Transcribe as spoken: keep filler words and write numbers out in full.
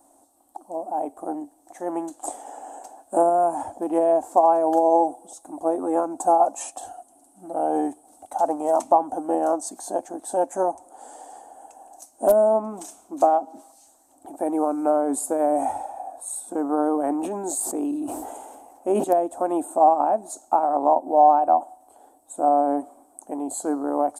or apron trimming. Uh, but yeah, firewall is completely untouched. No cutting out bumper mounts, et cetera, et cetera. Um, but if anyone knows their Subaru engines, the E J twenty-fives are a lot wider. So any Subaru